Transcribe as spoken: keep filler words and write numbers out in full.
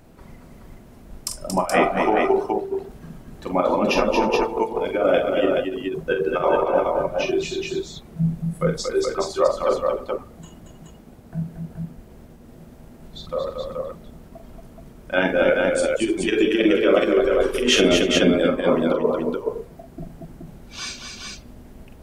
معي to my lunch and I gotta get the dollar cheese for this constructor. Start, start. And uh, you can get the application in the window.